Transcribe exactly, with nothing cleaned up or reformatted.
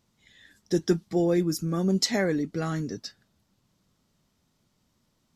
that the boy was momentarily blinded.